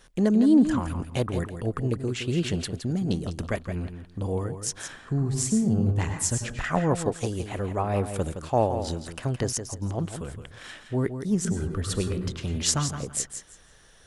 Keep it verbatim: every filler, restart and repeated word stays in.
In the meantime, Edward opened negotiations with many of the Breton lords, who, seeing that such powerful aid had arrived for the cause of the Countess of Montfort, were easily persuaded to change sides.